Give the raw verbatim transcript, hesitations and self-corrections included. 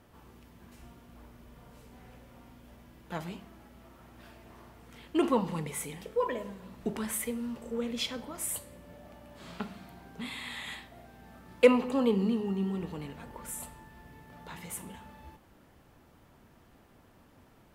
Pas vrai? Nous prenons un imbécile. Quel problème? Ou pensez que je suis chagos? Et je ne connais ni ou ni moi, nous connaissons pas gosse. Pas fait semblant.